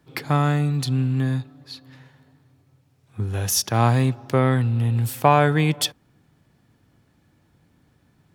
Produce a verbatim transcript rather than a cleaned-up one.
kindness, lest I burn in fiery